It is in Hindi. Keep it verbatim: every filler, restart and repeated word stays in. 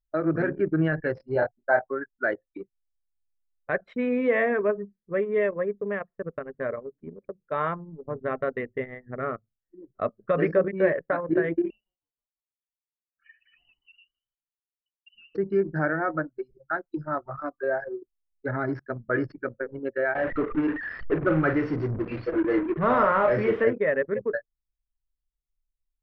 और उधर की दुनिया कैसी है आपकी कारपोरेट लाइफ की? अच्छी ही है बस। वही है, वही तो मैं आपसे बताना चाह रहा हूँ कि मतलब काम बहुत ज्यादा देते हैं, है ना। अब कभी जैसे कभी तो कि ऐसा होता है कि जैसे कि एक धारणा बन गई है ना कि हाँ वहाँ गया है, यहाँ इस कम, बड़ी सी कंपनी में गया है तो फिर एकदम मजे से जिंदगी चल जाएगी, हाँ वहाँ आप ये ऐसे सही कह रहे हैं, बिल्कुल। पैसे